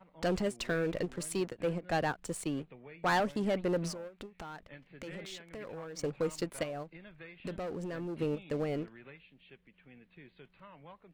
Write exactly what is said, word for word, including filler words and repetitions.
Dantes turned and perceived that they had got out to sea. While he had been absorbed in thought, they had shipped their oars and hoisted sail. The boat was now moving with the wind. The relationship between the two. So, Tom, welcome